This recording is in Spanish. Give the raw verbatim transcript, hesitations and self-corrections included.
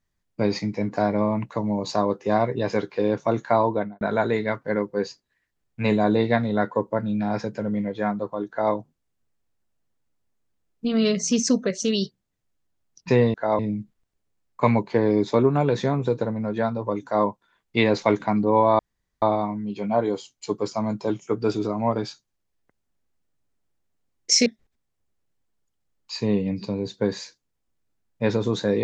pues intentaron como sabotear y hacer que Falcao ganara la liga, pero pues ni la liga, ni la copa, ni nada se terminó llevando Falcao. Y me, sí supe, sí vi. Sí, Falcao, y como que solo una lesión se terminó llevando Falcao y desfalcando a, a Millonarios, supuestamente el club de sus amores. Sí. Sí, entonces pues eso sucedió.